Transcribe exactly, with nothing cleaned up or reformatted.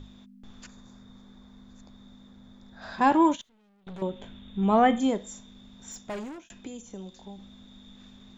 Хороший анекдот, молодец, споешь песенку.